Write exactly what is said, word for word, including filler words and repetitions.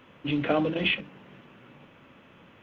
combination.